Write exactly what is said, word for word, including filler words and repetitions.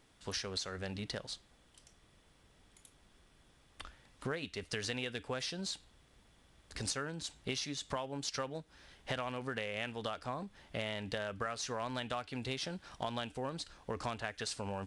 will show us our event details. Great. If there's any other questions, concerns, issues, problems, trouble, head on over to anvil dot com and uh, browse through our online documentation, online forums, or contact us for more information.